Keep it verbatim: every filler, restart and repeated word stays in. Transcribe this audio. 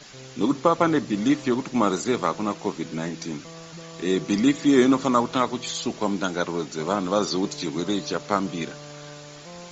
nokuti papa ne belief yokuti kuma reserve hakuna covid nineteen. E, belief iyo inofana kutanga kuchisukwa mundangariro dzevanhu vazive kuti chirwere chapambira.